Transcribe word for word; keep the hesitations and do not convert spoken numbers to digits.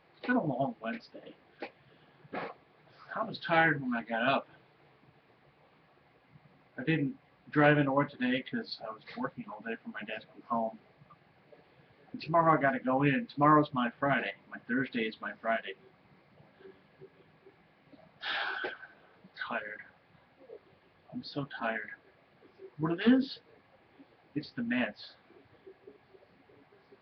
It's been a long Wednesday. I was tired when I got up. I didn't drive into work today because I was working all day from my desk from home. And tomorrow I got to go in. Tomorrow's my Friday. My Thursday is my Friday. Tired. I'm so tired. What it is? It's the meds.